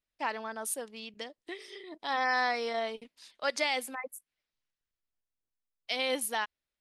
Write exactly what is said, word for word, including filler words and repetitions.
Cara, a nossa vida. Ai, ai. Ô, Jazz, mas. Exato.